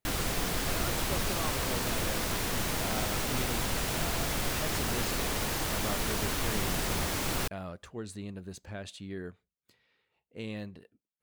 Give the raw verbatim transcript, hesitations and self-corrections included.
That's what's phenomenal about it. Uh, really uh, pessimistic about libertarianism uh, towards the end of this past year. And